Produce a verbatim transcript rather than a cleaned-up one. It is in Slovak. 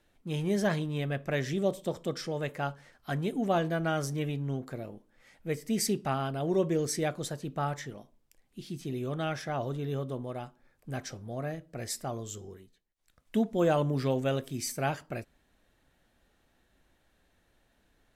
Nech nezahynieme pre život tohto človeka a neuvaľ na nás nevinnú krv. Veď ty si Pán a urobil si, ako sa ti páčilo. I chytili Jonáša a hodili ho do mora, na čo more prestalo zúriť. Tu pojal mužov veľký strach pred